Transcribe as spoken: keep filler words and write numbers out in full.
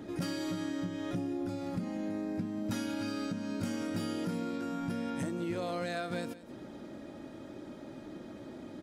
And you're everything.